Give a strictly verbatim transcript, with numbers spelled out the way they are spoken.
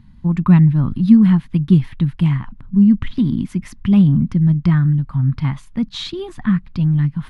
Lord Grenville, you have the gift of gab. Will you please explain to Madame la Comtesse that she is acting like a